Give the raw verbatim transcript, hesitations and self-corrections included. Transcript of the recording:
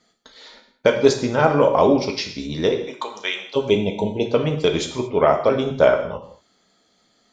Per destinarlo a uso civile il convento venne completamente ristrutturato all'interno.